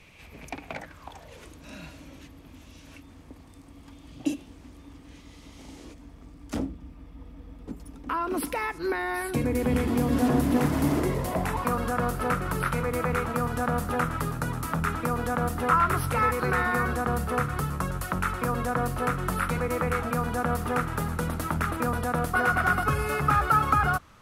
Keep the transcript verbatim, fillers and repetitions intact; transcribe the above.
I'm a scat man. I'm a scat man.